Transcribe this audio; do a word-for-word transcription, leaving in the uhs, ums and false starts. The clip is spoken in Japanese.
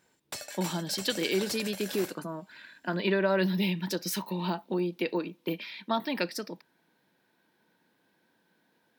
お話、ちょっと エルジービーティーキュー とかそのあのいろいろあるので、まあ、ちょっとそこは置いておいて、まあとにかくちょっと